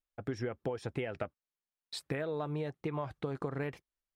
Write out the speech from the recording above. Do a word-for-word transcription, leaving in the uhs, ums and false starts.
pysyä poissa tieltä. Stella mietti, mahtoiko Red